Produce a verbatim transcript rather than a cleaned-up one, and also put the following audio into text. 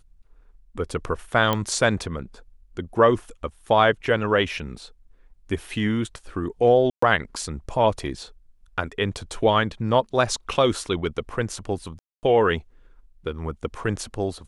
but a profound sentiment, the growth of five generations, diffused through all ranks and parties, and intertwined not less closely with the principles of the Tory than with the principles of